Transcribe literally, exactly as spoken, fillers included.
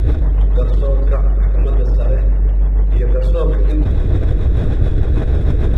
garsoorka maxkamadda sare iyo garsoorka inta